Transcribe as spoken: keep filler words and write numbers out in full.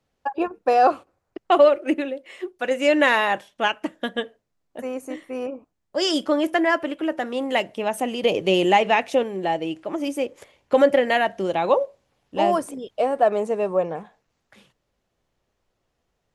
Está bien feo. Horrible. Parecía una rata. Sí, sí, sí. Oye, y con esta nueva película también, la que va a salir eh, de live action, la de, ¿cómo se dice? ¿Cómo entrenar a tu dragón? La, Uh, sí, esa también se ve buena.